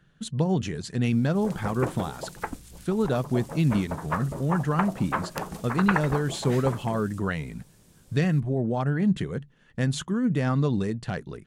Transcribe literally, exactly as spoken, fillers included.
bulges in a metal powder flask. Fill it up with Indian corn or dry peas of any other sort of hard grain. Then pour water into it and screw down the lid tightly.